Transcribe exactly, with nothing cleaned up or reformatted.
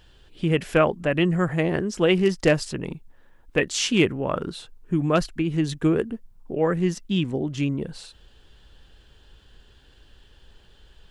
He had felt that in her hands lay his destiny, that she it was who must be his good or his evil genius.